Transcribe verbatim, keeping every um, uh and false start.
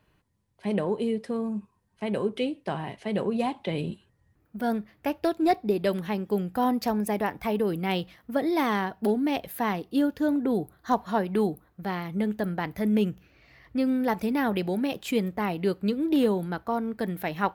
phải đủ yêu thương, phải đủ trí tuệ, phải đủ giá trị. Vâng, cách tốt nhất để đồng hành cùng con trong giai đoạn thay đổi này vẫn là bố mẹ phải yêu thương đủ, học hỏi đủ và nâng tầm bản thân mình. Nhưng làm thế nào để bố mẹ truyền tải được những điều mà con cần phải học